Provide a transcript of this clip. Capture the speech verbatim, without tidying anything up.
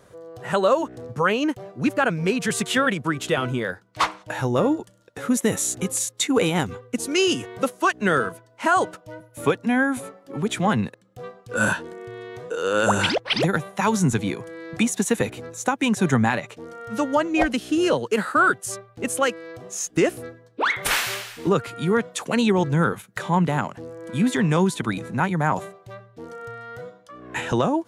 Hello? Brain? We've got a major security breach down here. Hello? Who's this? It's two A M It's me, the Foot Nerve. Help! Foot Nerve? Which one? Ugh. Ugh. There are thousands of you. Be specific. Stop being so dramatic. The one near the heel. It hurts. It's like stiff. Look, you're a twenty-year-old nerve. Calm down. Use your nose to breathe, not your mouth. Hello?